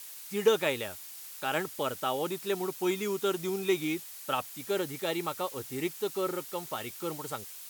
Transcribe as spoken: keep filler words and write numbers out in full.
तिडक आयल्या, कारण परतावो दितलें म्हूण पयलीं उतर दिवन लेगीत प्राप्तीकर अधिकारी म्हाका अतिरिक्त कर रक्कम फारीक कर म्हूण सांगता.